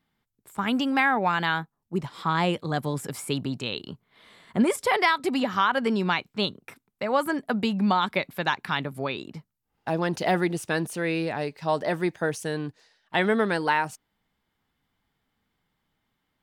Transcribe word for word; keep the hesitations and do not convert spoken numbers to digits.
finding marijuana with high levels of C B D. And this turned out to be harder than you might think. There wasn't a big market for that kind of weed. I went to every dispensary. I called every person. I remember my last